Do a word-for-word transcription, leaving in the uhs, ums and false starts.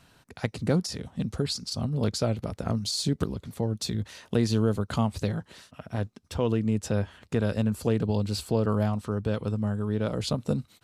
I can go to in person. So I'm really excited about that. I'm super looking forward to Lazy River Conf there. I totally need to get a, an inflatable and just float around for a bit with a margarita or something.